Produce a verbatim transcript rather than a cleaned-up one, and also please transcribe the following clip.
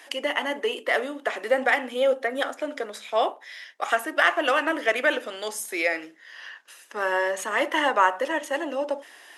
كده أنا اتضايقت أوي، وتحديدًا بقى إن هي والتانية أصلًا كانوا صحاب، وحسيت بقى عارفة اللي هو أنا الغريبة اللي في النُص يعني. فساعتها بعتّ لها رسالة اللي هو طَب